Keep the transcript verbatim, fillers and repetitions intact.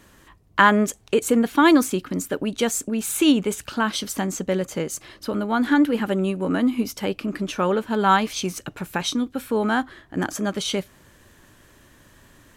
And it's in the final sequence that we just we see this clash of sensibilities. So on the one hand, we have a new woman who's taken control of her life. She's a professional performer, and that's another shift.